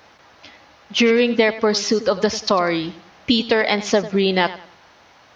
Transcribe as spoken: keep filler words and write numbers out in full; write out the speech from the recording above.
During their pursuit of the story, Peter and Sabrina